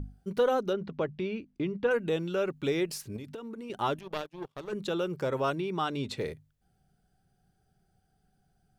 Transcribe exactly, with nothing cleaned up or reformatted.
અંતરાદંતપટ્ટી, ઇન્ટરડેન્લર plates નિતંબની આજુબાજુ હલનચલન કરવાની માની છે.